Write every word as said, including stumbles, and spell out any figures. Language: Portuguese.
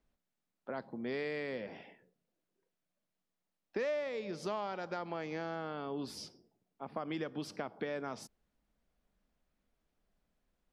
para comer. Três horas da manhã, os, a família Buscapé nas